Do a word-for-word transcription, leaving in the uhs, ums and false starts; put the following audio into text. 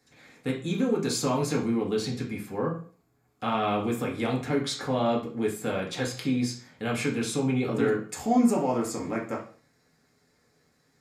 that even with the songs that we were listening to before, uh, with like Young Turks Club, with uh, Chess Keys, and I'm sure there's so many other... There's tons of other songs, like the...